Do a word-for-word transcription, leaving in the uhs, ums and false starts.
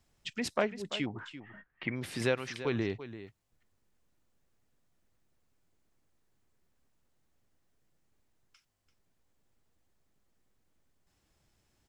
Os principais motivos que me fizeram escolher.